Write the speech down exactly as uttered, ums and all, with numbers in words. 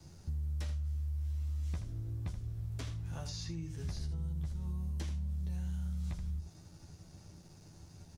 I see the sun go down.